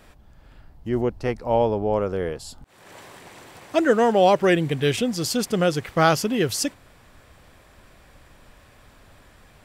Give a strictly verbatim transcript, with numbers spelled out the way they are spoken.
you would take all the water there is. Under normal operating conditions, the system has a capacity of six